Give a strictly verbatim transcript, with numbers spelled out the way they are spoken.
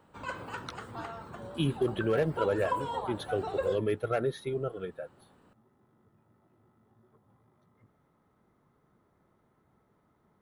I continuarem treballant fins que el corredor mediterrani sigui una realitat.